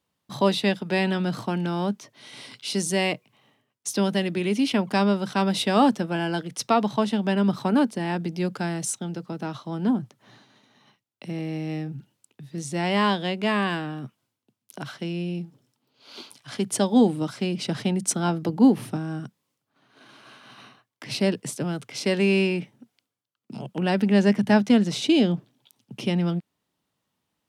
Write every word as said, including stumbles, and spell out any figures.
חושך בין המכונות, שזה, זאת אומרת, אני ביליתי שם כמה וכמה שעות, אבל על הרצפה בחושך בין המכונות, זה היה בדיוק ה-עשרים דקות האחרונות. וזה היה הרגע הכי, הכי צרוב, הכי, שהכי נצרב בגוף. קשה, זאת אומרת, קשה לי, אולי בגלל זה כתבתי על זה שיר, כי אני מרגישה,